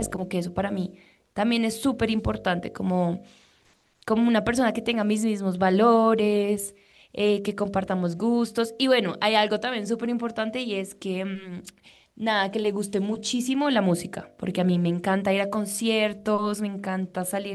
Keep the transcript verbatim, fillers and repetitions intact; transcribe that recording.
Es como que eso para mí también es súper importante, como, como una persona que tenga mis mismos valores, eh, que compartamos gustos. Y bueno, hay algo también súper importante y es que, mmm, nada, que le guste muchísimo la música, porque a mí me encanta ir a conciertos, me encanta salir